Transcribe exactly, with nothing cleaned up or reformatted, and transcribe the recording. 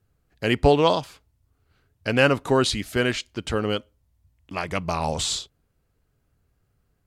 And he pulled it off. And then, of course, he finished the tournament like a boss.